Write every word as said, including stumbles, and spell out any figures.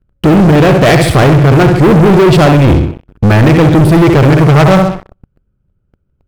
تم میرا tax file کرنا کیوں بھول گئی شالنی؟ میں نے کل تم سے یہ کرنے کو کہا تھا۔